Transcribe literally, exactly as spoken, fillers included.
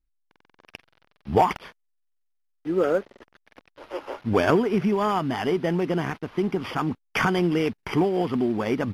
What? You heard? Well, if you are married, then we're going to have to think of some cunningly plausible way to